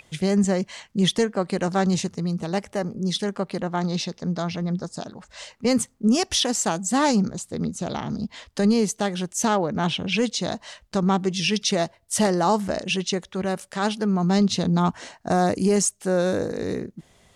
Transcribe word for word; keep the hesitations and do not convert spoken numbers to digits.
więcej niż tylko kierowanie się tym intelektem, niż tylko kierowanie się tym dążeniem do celów. Więc nie przesadzajmy z tymi celami. To nie jest tak, że całe nasze życie to ma być życie celowe, życie, które w każdym momencie no, jest